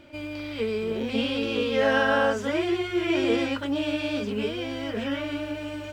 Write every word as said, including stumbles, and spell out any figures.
язык не движи.